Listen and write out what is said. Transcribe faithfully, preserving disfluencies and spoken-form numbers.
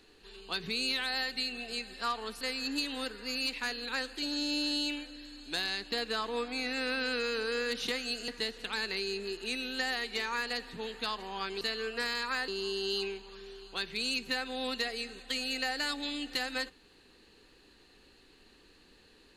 وفي عاد إذ أرسلهم الريح العقيم ما تذر من شيء أتت عليه إلا جعلته كالرمل عليم. وفي ثمود إذ قيل لهم تمتعوا